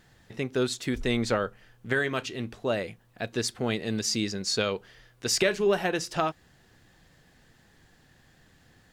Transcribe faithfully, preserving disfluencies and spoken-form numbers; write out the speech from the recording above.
I think those two things are very much in play at this point in the season. So the schedule ahead is tough.